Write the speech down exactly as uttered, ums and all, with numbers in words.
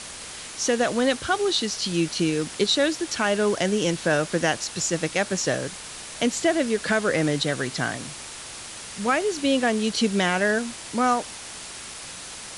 so that when it publishes to YouTube, it shows the title and the info for that specific episode, instead of your cover image every time. Why does being on YouTube matter? Well,